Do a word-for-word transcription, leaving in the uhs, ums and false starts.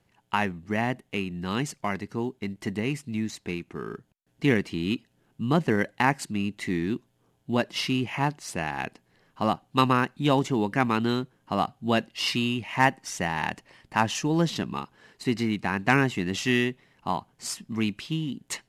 I read a nice article in today's newspaper. 第二题 Mother asked me to what she had said. 好了，妈妈要求我干嘛呢？好了 what she had said. 她说了什么？所以这题答案当然选的是哦 repeat